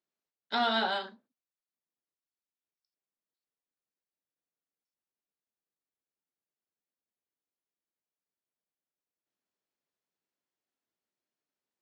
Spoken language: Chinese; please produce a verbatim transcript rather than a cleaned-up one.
嗯嗯嗯，